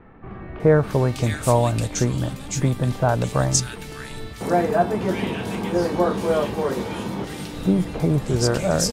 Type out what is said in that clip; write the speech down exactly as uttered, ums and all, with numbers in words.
Carefully controlling the treatment deep inside the brain. Right, I think it really worked well for you. These cases are, are